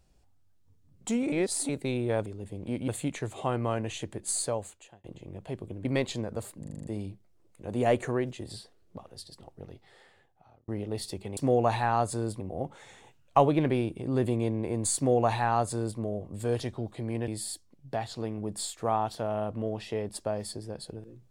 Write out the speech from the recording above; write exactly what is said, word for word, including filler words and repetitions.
Do you see the uh, living, you, the future of home ownership itself changing? Are people going to be mentioned that the the you know the acreage is well, that's just not really uh, realistic. Any smaller houses anymore? Are we going to be living in in smaller houses, more vertical communities, battling with strata, more shared spaces, that sort of thing?